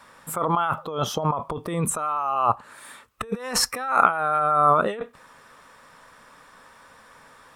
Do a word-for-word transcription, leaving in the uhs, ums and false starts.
fermato, insomma, potenza tedesca, eh, e